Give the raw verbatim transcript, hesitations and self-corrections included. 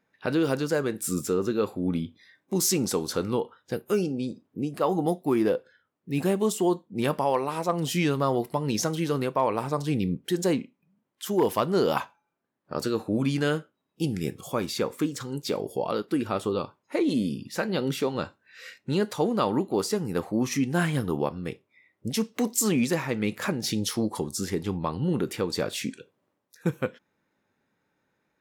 他就他就在那边指责这个狐狸不信守承诺，讲哎你你搞什么鬼的？你刚才不是说你要把我拉上去了吗？我帮你上去之后你要把我拉上去，你现在出尔反尔啊！然后这个狐狸呢一脸坏笑，非常狡猾的对他说道：嘿，山羊兄啊，你的头脑如果像你的胡须那样的完美，你就不至于在还没看清出口之前就盲目的跳下去了。